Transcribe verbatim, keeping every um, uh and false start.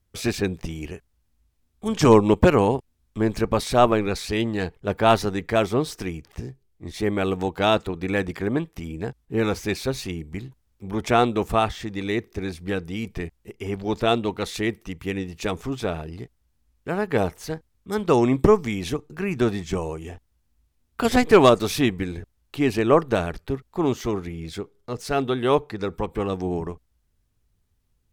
farsi sentire. Un giorno però, mentre passava in rassegna la casa di Curzon Street, insieme all'avvocato di Lady Clementina e alla stessa Sibyl, bruciando fasci di lettere sbiadite e, e vuotando cassetti pieni di cianfrusaglie, la ragazza mandò un improvviso grido di gioia. «Cosa hai trovato, Sibyl?» chiese Lord Arthur con un sorriso, alzando gli occhi dal proprio lavoro.